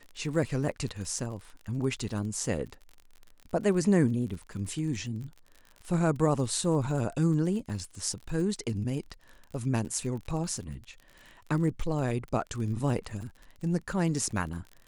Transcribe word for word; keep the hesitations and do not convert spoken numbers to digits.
She recollected herself and wished it unsaid. But there was no need of confusion, for her brother saw her only as the supposed inmate of Mansfield Parsonage, and replied but to invite her, in the kindest manner,